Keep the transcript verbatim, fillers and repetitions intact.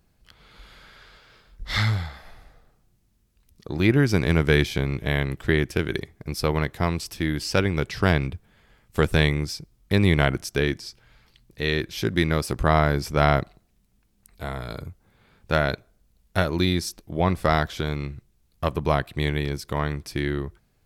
Leaders in innovation and creativity. And so when it comes to setting the trend for things in the United States, it should be no surprise that uh, that at least one faction of the Black community is going to